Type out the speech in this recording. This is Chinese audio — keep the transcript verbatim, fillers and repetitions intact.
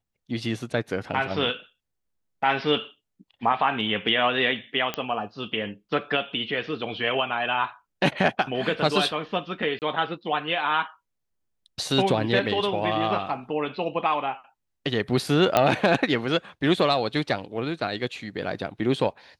尤其是在折腾。但是，但是麻烦你也不要也不要这么来自编，这个的确是种学问来的，某个程度来说，甚至可以说它是专业啊，是专业没错啊。做的东西是很多人做不到的。也不是呃，也不是，比如说啦，我就讲，我就讲一个区别来讲，比如说